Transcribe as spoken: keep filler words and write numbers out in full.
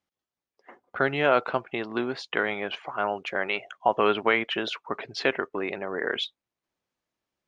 Pernia accompanied Louis during his final journey, although his wages were considerably in arrears.